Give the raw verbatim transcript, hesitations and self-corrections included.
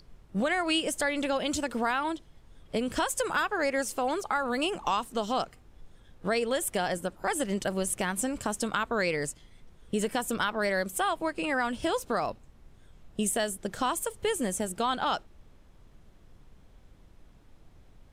Winter wheat is starting to go into the ground, and custom operators' phones are ringing off the hook. Ray Liska is the president of Wisconsin Custom Operators. He's a custom operator himself working around Hillsboro. He says the cost of business has gone up.